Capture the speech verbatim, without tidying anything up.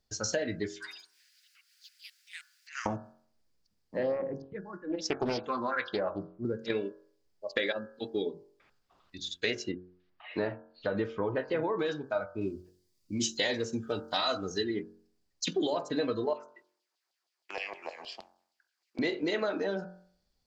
essa série, The É, de terror também, você comentou agora que a Ruptura tem um, uma pegada um pouco de suspense, né? Já The Front é terror mesmo, cara, com mistérios, assim, fantasmas, ele... Tipo Lost, você lembra do Lost? Lembro, lembro. Me, mesma, mesma